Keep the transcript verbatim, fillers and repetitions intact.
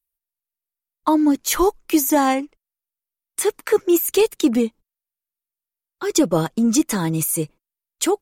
Ama çok güzel. Tıpkı misket gibi. Acaba inci tanesi çok